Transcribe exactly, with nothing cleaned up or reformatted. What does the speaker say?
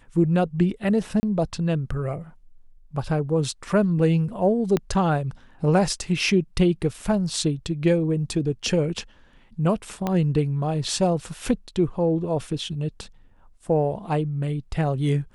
would not be anything but an emperor. But I was trembling all the time lest he should take a fancy to go into the church, not finding myself fit to hold office in it. For I may tell you